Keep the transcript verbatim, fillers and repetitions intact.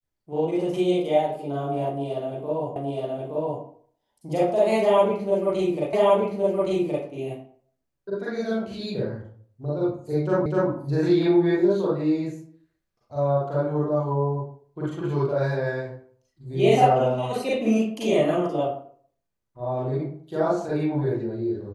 वो भी तो थी एक यार, की नाम याद नहीं आ रहा मेरे को, नहीं आ रहा मेरे को। जब तक है जहाँ भी मेरे को ठीक रखती है, जहाँ भी मेरे को ठीक रखती है। जब तक एकदम ठीक है, मतलब एकदम एकदम जैसे ये मूवी है ना स्वदेश, आ, कल हो ना हो, कुछ कुछ होता है, ये वीर सब ज़ारा। तो उसके पीक की है ना मतलब। हाँ लेकिन क्या सही मूवी थी भाई ये तो।